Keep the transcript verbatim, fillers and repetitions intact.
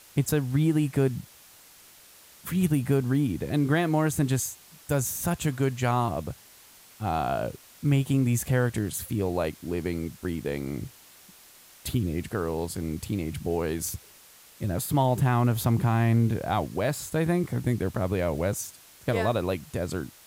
It's a really good, really good read. And Grant Morrison just does such a good job uh, making these characters feel like living, breathing teenage girls and teenage boys in a small town of some kind out west, I think. I think they're probably out west. It's got yeah. a lot of like desert